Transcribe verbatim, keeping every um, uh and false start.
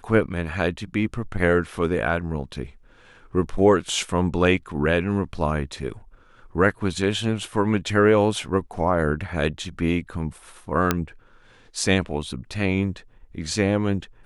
equipment had to be prepared for the Admiralty. Reports from Blake read and replied to. Requisitions for materials required had to be confirmed, samples obtained, examined,